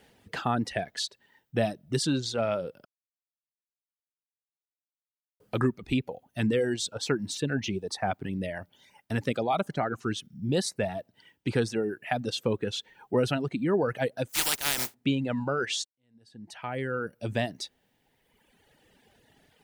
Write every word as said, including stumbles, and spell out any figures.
context that this is uh, a group of people, and there's a certain synergy that's happening there. And I think a lot of photographers miss that because they have this focus. Whereas when I look at your work, I, I feel like I'm being immersed in this entire event.